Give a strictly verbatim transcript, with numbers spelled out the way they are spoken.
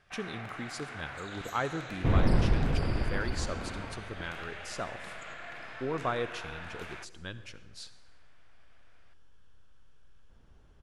Such an increase of matter would either be by a change of the very substance of the matter itself, or by a change of its dimensions.